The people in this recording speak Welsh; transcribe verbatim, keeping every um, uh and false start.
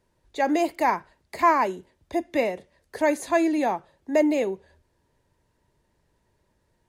Jamaica, cau, pupur, croeshoelio, menyw.